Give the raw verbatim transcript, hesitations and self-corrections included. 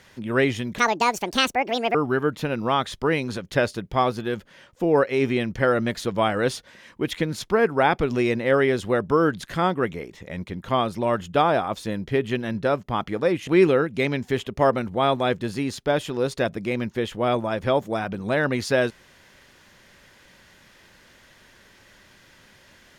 Eurasian collared doves from Casper, Green River, Riverton, and Rock Springs have tested positive for avian paramyxovirus, which can spread rapidly in areas where birds congregate and can cause large die-offs in pigeon and dove populations. Wheeler, Game and Fish Department wildlife disease specialist at the Game and Fish Wildlife Health Lab in Laramie, says